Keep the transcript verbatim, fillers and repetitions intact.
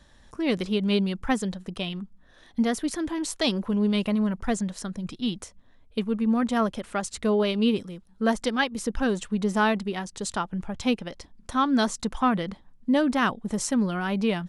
Clear that he had made me a present of the game, and as we sometimes think when we make anyone a present of something to eat, it would be more delicate for us to go away immediately, lest it might be supposed we desired to be asked to stop and partake of it. Tom thus departed, no doubt with a similar idea.